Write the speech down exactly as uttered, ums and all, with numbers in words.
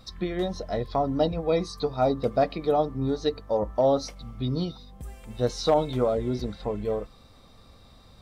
experience, I found many ways to hide the background music or host beneath the song you are using for your